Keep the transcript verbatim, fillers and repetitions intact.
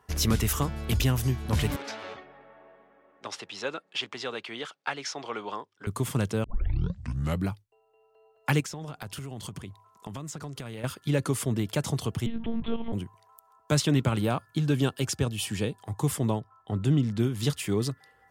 Timothée Frein et bienvenue dans Clé. Dans cet épisode, j'ai le plaisir d'accueillir Alexandre Lebrun, le cofondateur de Nabla. Alexandre a toujours entrepris. En vingt-cinq ans de carrière, il a cofondé quatre entreprises vendues. Passionné par l'I A, il devient expert du sujet en cofondant en deux mille deux Virtuose,